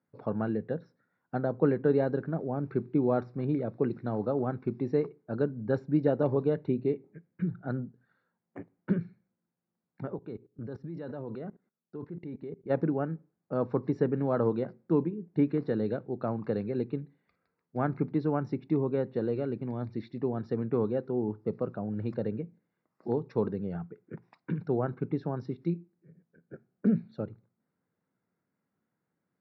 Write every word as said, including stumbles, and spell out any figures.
Formal letters. And आपको letter याद रखना वन फिफ्टी वर्ड्स में ही आपको लिखना होगा। वन फिफ्टी से अगर दस भी ज़्यादा हो गया ठीक है, ओके दस भी ज़्यादा हो गया तो फिर ठीक है, या फिर वन फोर्टी सेवन वर्ड हो गया तो भी ठीक है चलेगा, वो काउंट करेंगे। लेकिन वन फिफ्टी से वन सिक्सटी हो गया चलेगा, लेकिन one sixty two one seventy हो गया तो पेपर काउंट नहीं करेंगे, वो छोड़ देंगे यहाँ पे। तो वन फिफ्टी से वन सिक्सटी सॉरी